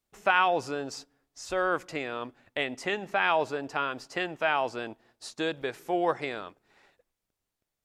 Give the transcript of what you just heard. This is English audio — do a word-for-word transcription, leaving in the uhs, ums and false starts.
thousands served him, and ten thousand times ten thousand stood before him.